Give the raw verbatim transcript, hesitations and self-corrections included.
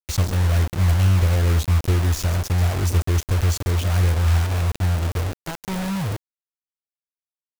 something like nine dollars and thirty cents, and that was the first participation I'd ever had on a Canada Goat. That's a lot.